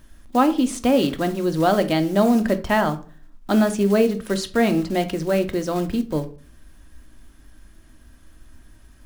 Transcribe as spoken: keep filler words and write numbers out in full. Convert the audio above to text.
Why he stayed when he was well again no one could tell, unless he waited for spring to make his way to his own people.